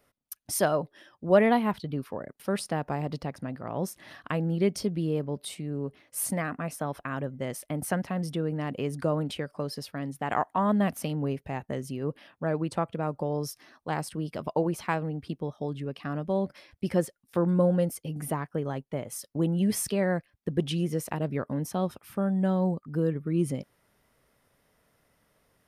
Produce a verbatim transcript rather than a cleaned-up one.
So what did I have to do for it? First step, I had to text my girls. I needed to be able to snap myself out of this. And sometimes doing that is going to your closest friends that are on that same wave path as you, right? We talked about goals last week of always having people hold you accountable, because for moments exactly like this, when you scare the bejesus out of your own self for no good reason,